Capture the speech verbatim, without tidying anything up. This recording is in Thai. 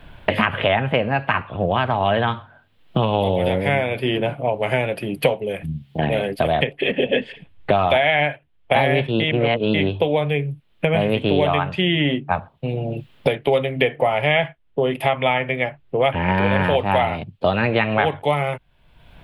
ตัดแขนเสร็จแล้วตัดหัวต่อเลยเนาะโอ้ออกมาจากห้านาทีนะออกมาห้านาทีจบเลยใช่จะแบบก็แต่แต่วิธีที่ดีอีกตัวหนึ่งใช่ไหมอีกตัวหนึ่งที่อืมแต่ตัวหนึ่งเด็ดกว่าฮะตัวอีกไทม์ไลน์หนึ่งอ่ะถูกป่ะตัวนั้นโหดกว่าตัวนั้นยังแบบโหดกว่า